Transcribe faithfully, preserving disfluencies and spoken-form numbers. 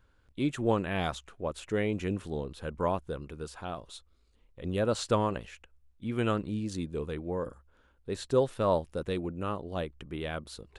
Each one asked what strange influence had brought them to this house, and yet astonished, even uneasy though they were, they still felt that they would not like to be absent.